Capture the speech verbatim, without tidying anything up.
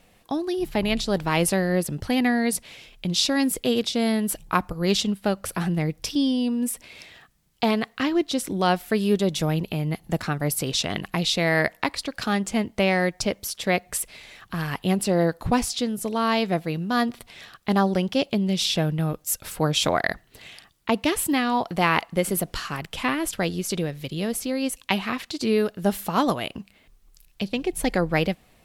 Only financial advisors and planners, insurance agents, operation folks on their teams. And I would just love for you to join in the conversation. I share extra content there, tips, tricks, uh, answer questions live every month, and I'll link it in the show notes for sure. I guess now that this is a podcast where I used to do a video series, I have to do the following. I think it's like a rite of